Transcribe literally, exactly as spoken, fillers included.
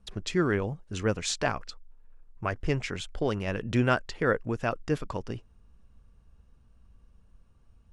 Its material is rather stout. My pincers pulling at it do not tear it without difficulty.